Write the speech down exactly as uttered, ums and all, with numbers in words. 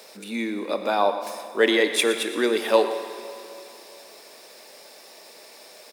view about Radiate Church. It really helped